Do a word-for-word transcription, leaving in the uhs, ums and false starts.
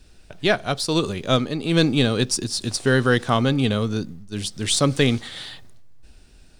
Yeah, absolutely. Um, and even, you know, it's it's it's very, very common, you know, that there's there's something